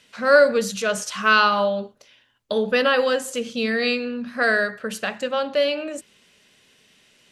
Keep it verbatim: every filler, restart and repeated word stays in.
her was just how open I was to hearing her perspective on things.